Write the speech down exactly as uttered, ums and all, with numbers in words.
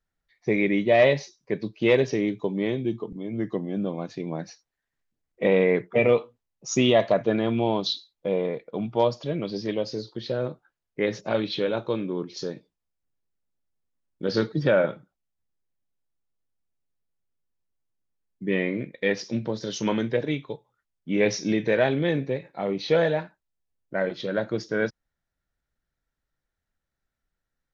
Seguirilla es que tú quieres seguir comiendo y comiendo y comiendo más y más. Eh, pero sí, acá tenemos eh, un postre, no sé si lo has escuchado, que es habichuela con dulce. ¿Lo has escuchado? Bien, es un postre sumamente rico y es literalmente habichuela, la habichuela que ustedes